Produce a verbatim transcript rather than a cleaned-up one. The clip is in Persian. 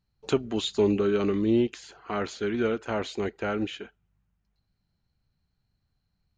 بوستون داینامیکس هر سری داره ترسناکتر میشه.